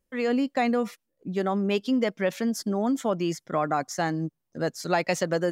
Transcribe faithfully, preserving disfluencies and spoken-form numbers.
really kind of, you know, making their preference known for these products. And that's, like I said, whether